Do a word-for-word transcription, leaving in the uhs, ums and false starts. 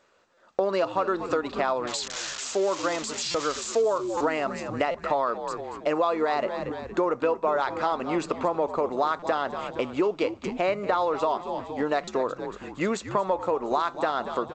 Only one hundred thirty calories, four grams of sugar, four grams net carbs. And while you're at it, go to built bar dot com and use the promo code LOCKEDON, and you'll get ten dollars off your next order. Use promo code LOCKEDON for